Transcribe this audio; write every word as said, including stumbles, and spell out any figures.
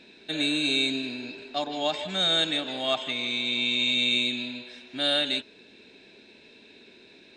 آمين. الرحمن الرحيم مالك